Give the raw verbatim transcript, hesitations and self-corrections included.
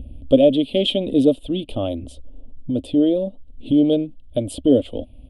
But education is of three kinds: material, human, and spiritual.